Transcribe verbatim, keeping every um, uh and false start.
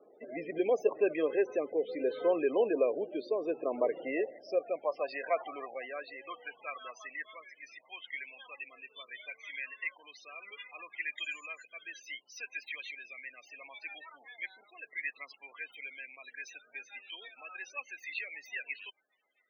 Visiblement, certains avions restent encore sur les sols le long de la route sans être embarqués. Certains passagers ratent leur voyage et d'autres tardent à s'enseigner parce qu'ils supposent que le montant demandé par les taximens est colossal alors que le taux de dollar a baissé. Cette situation les amène à se lamenter beaucoup. Mais pourquoi le prix des transports reste le même malgré cette baisse du taux? M'adressant à ce sujet à M. Arisso.